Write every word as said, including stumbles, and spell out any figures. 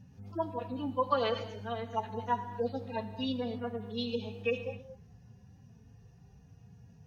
compartir un poco de eso, ¿no? De, esas, de, esas, de esos tranquilos, de esas envidias, esas quejas.